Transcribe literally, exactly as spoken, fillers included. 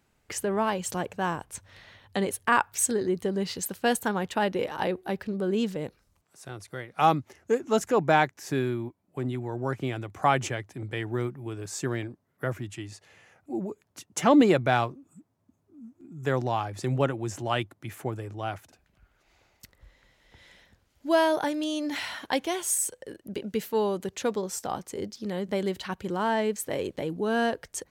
the rice like that, and it's absolutely delicious. The first time I tried it, I, I couldn't believe it. Sounds great. Um, let's go back to when you were working on the project in Beirut with the Syrian refugees. Tell me about their lives and what it was like before they left. Well, I mean, I guess b- before the trouble started, you know, they lived happy lives, they they worked.